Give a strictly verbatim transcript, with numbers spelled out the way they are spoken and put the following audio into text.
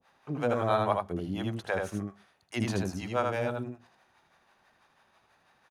Und wenn wir dann auch bei jedem Treffen intensiver werden,